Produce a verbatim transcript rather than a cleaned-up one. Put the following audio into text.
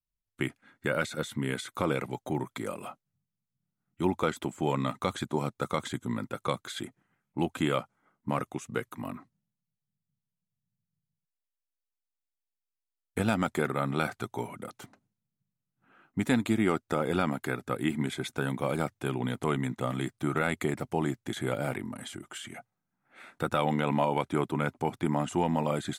Lappi ja S S-mies Kalervo Kurkiala. Julkaistu vuonna kaksituhattakaksikymmentäkaksi. Lukija Markus Beckman. Elämäkerran lähtökohdat. Miten kirjoittaa elämäkerta ihmisestä, jonka ajatteluun ja toimintaan liittyy räikeitä poliittisia äärimmäisyyksiä? Tätä ongelmaa ovat joutuneet pohtimaan suomalaisista